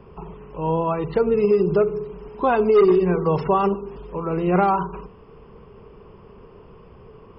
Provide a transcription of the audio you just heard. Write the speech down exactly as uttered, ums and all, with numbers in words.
oo ay ka mid yihiin dad ku hamiyay inay dhoofaan oo dhalinyaro ah